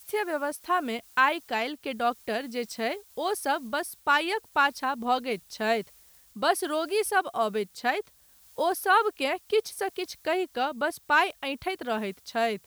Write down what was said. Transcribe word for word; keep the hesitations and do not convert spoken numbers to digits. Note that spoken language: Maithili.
स्वास्थ्य व्यवस्थामे आइ काल्हि के डॉक्टर जे छै ओसब बस पाइक पाछा भगैत छथि, बस रोगीसब अबैत छथि, ओ सबकेँ किछुसँ किछु कहि कऽ बस पाइ ऐंठैत रहैत छथि।